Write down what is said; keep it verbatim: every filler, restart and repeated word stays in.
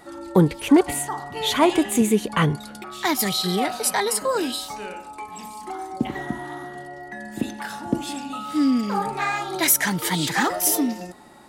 Und knips schaltet sie sich an. Also hier ist alles ruhig. Hm, das kommt von draußen.